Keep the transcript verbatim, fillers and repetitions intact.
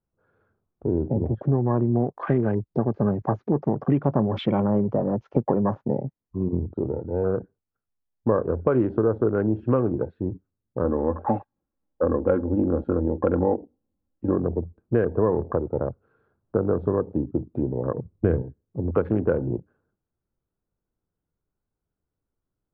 ということで。僕の周りも海外行ったことない、パスポートの取り方も知らないみたいなやつ結構いますね。うん、そうだよね。まあ、やっぱりそれはそれなりに島国だし、あの、はい、あの外国人の人らにお金もいろんなこと、ね、手間もかかるから、だんだん育っていくっていうのは、ね、昔みたいに、